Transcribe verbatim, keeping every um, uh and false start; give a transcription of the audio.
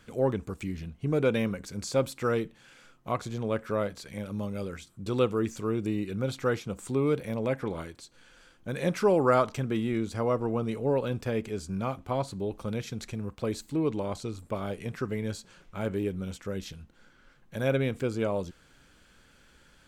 organ perfusion, hemodynamics, and substrate, oxygen electrolytes, and among others. Delivery through the administration of fluid and electrolytes. An enteral route can be used. However, when the oral intake is not possible, clinicians can replace fluid losses by intravenous I V administration. Anatomy and physiology.